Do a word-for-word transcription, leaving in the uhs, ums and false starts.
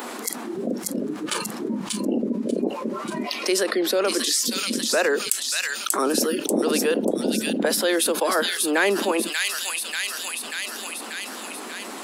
Tastes like cream soda, but just better. Honestly, really good. Best flavor so far. Nine point.